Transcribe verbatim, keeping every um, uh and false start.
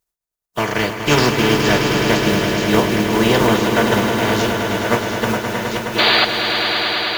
Els reactius utilitzats en aquesta invenció incloïen l'acetat de magnesi, hidròxid de magnesi i altres.